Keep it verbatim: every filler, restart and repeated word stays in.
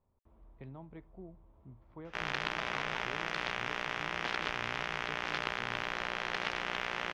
El nombre Q fue acuñado por un geólogo griego llamado Decimo.